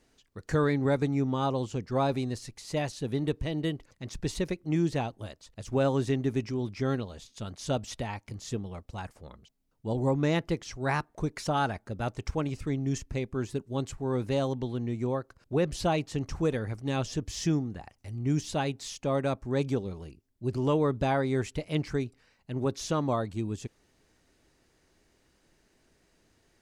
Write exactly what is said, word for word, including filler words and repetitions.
Recurring revenue models are driving the success of independent and specific news outlets, as well as individual journalists on Substack and similar platforms. While romantics rap quixotic about the twenty-three newspapers that once were available in New York, websites and Twitter have now subsumed that, and new sites start up regularly with lower barriers to entry and what some argue is a